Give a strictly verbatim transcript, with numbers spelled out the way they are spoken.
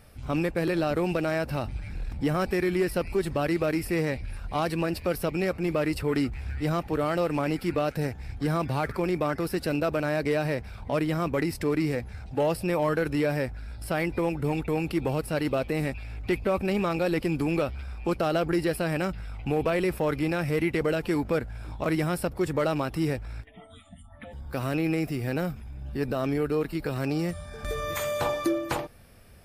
हमने पहले लारोम बनाया था। यहाँ तेरे लिए सब कुछ बारी बारी से है। आज मंच पर सबने अपनी बारी छोड़ी। यहाँ पुराण और मानी की बात है। यहाँ भाटकोनी बांटों से चंदा बनाया गया है और यहाँ बड़ी स्टोरी है। बॉस ने ऑर्डर दिया है। साइन टोंग ढोंग टोंग की बहुत सारी बातें हैं। टिकटॉक नहीं मांगा लेकिन दूंगा। वो ताला बड़ी जैसा है ना, मोबाइल ए फॉर्गिना हैरी टेबड़ा के ऊपर, और यहाँ सब कुछ बड़ा माथी है। कहानी नहीं थी है ना, ये दामियोडोर की कहानी है।